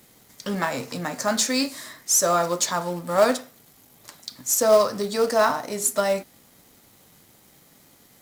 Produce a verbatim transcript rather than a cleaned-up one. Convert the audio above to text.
in my in my country, so I will travel abroad. So the yoga is like